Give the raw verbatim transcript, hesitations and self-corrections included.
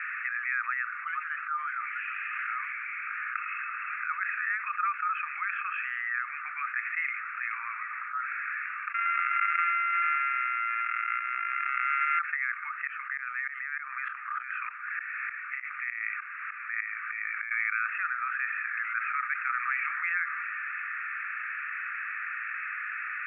en el día de mañana. ¿Cuál es el estado de los restos? Lo que se ha encontrado hasta ahora son huesos y algún poco de textil. Digo, ¿cómo están? Así que después que eso queda al aire libre comienza un proceso este, de, de, de degradación. Entonces la suerte es que ahora no hay lluvia.